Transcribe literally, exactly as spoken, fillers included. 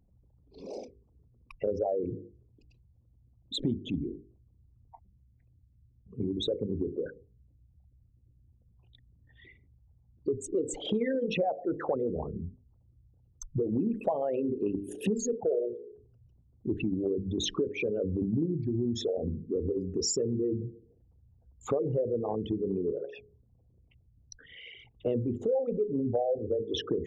as I speak to you. Give me a second to get there. It's, it's here in chapter twenty-one that we find a physical, if you would, description of the new Jerusalem that has descended from heaven onto the new earth. And before we get involved with that description,